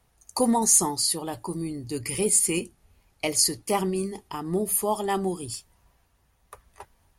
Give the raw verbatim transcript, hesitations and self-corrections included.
Commençant sur la commune de Gressey, elle se termine à Montfort-l'Amaury.